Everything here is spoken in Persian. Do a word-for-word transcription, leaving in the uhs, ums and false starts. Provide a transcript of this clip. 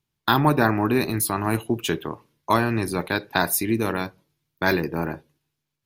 اما در مورد انسان های خوب چطور؟ آیا نزاکت تأثیری دارد؟ بله، دارد.